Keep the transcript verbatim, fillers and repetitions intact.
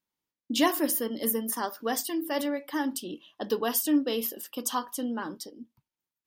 Jefferson is in southwestern Frederick County at the western base of Catoctin Mountain.